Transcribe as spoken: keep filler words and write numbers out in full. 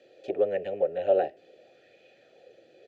คิดว่าเงินทั้งหมดนั้นเท่าไหร่